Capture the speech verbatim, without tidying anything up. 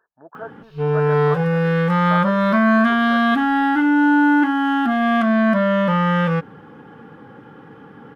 মুখার্জি দু হাজার নয় সালে